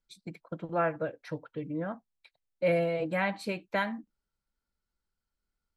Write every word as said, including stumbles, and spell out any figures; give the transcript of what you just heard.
İşte dedikodular da çok dönüyor. Ee, gerçekten